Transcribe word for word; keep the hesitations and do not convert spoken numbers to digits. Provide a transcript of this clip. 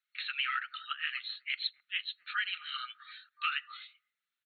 is in the article, and it's it's it's pretty long, but